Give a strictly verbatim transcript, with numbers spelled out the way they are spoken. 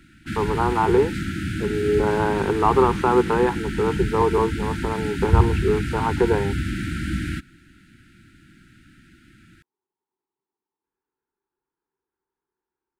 فبناء عليه العضلة نفسها بتريح، متقدرش تزود وزن مثلا، تهتم مش بالصحة كده يعني.